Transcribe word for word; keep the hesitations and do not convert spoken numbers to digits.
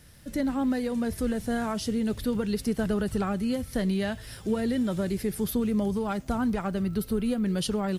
عامة يوم الثلاثاء عشرين أكتوبر لافتتاح دورة العادية الثانية وللنظر في الفصول موضوع الطعن بعدم الدستورية من مشروع